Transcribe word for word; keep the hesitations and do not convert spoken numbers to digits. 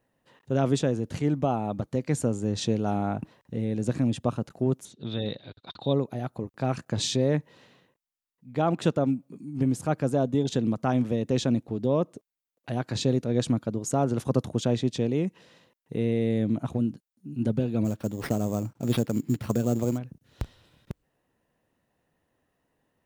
אתה יודע, אבישי, זה התחיל בטקס הזה של לזכר משפחת קוץ, והכל היה כל כך קשה, גם כשאתה במשחק כזה אדיר של מאתיים ותשע נקודות, היה קשה להתרגש מהכדורסל, זה לפחות התחושה האישית שלי. אנחנו נדבר גם על הכדורסל, אבל אבישי, אתה מתחבר לדברים האלה?